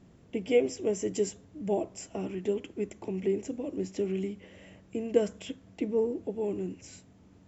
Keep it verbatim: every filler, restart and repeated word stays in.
The game's messages boards are riddled with complaints about mysteriously indestructible opponents.